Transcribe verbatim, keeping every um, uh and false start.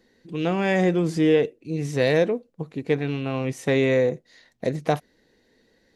Não é reduzir em zero, porque querendo ou não, isso aí é, é de estar